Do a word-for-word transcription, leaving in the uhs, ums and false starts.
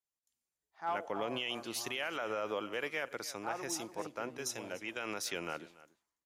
La colonia industrial ha dado albergue a personajes importantes en la vida nacional.